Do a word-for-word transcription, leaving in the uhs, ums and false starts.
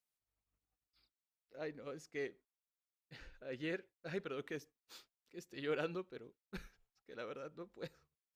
Ay, no, es que ayer, ay, perdón que, es- que esté llorando, pero es que la verdad no puedo.